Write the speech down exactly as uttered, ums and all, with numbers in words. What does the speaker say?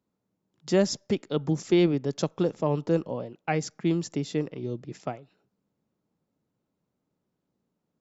just pick a buffet with a chocolate fountain or an ice cream station and you'll be fine